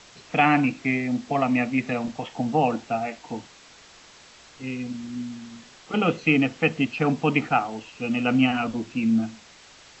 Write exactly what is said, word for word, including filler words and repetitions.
strani che un po' la mia vita è un po' sconvolta, ecco. E, quello sì, in effetti c'è un po' di caos nella mia routine.